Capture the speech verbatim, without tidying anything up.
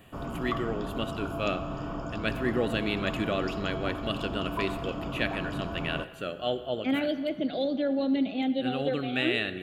The three girls must have, uh, and by three girls I mean my two daughters and my wife, must have done a Facebook check-in or something at it. So I'll, I'll look. And I was with an older woman and an, an older, older man. man.